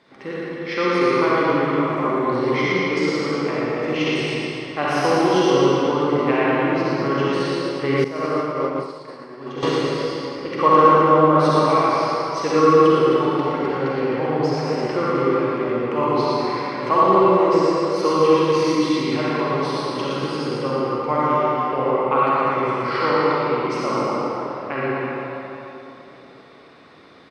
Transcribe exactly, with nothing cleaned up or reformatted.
It shows a gradual increase of organization, discipline, and efficiency. As soldiers were deployed in avenues and bridges, they set up roads and logistics. It caught everyone by surprise. Civilians were told to return to their homes as the curfew had been imposed. Following this, soldiers besieged the headquarters of the Justice and Development Party, or A K P for short, in Istanbul, and